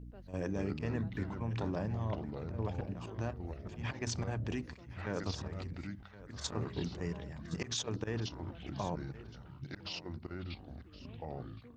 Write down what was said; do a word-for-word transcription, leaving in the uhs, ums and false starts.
آآ الأمريكاني بيكونوا مطلّعينها كده وإحنا بناخدها في حاجة اسمها break the cycle اكسر الدايرة، يعني إيه اكسر دايرة آه.